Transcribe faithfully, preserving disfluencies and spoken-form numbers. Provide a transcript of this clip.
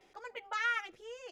ก็มันเป็นบ้าไงพี่